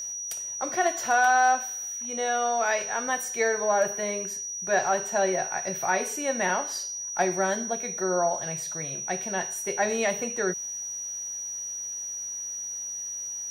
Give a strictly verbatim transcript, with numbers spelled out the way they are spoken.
I'm kind of tough, you know, I, I'm not scared of a lot of things, but I'll tell you, if I see a mouse, I run like a girl and I scream. I cannot stay. I mean, I think they're